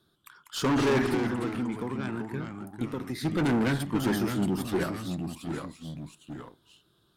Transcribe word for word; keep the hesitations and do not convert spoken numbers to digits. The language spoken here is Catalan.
Són reactius de química orgànica i participen en grans processos industrials.